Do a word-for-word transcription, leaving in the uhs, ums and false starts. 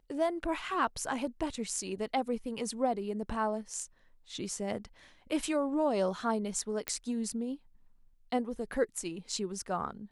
"Then perhaps I had better see that everything is ready in the palace," she said, "if your royal highness will excuse me." And with a curtsy she was gone.